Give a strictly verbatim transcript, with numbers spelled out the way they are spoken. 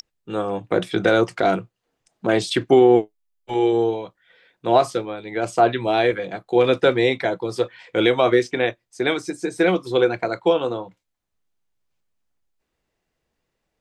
Não, o pai do filho dela é outro cara. Mas, tipo, o... nossa, mano, engraçado demais, velho. A Kona também, cara. Eu lembro uma vez que, né? Você lembra, você, você lembra dos rolês na casa da Kona ou não?